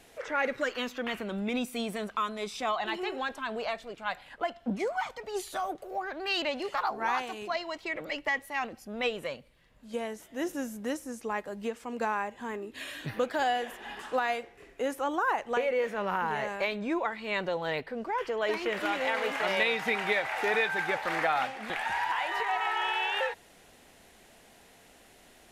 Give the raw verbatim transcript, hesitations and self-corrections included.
Try to play instruments in the mini seasons on this show, and I think one time we actually tried. Like, you have to be so coordinated. You got a right. lot to play with here to make that sound. It's amazing. Yes, this is this is like a gift from God, honey, because like it's a lot. Like it is a lot, yeah. and you are handling it. Congratulations on everything. Amazing gift. It is a gift from God.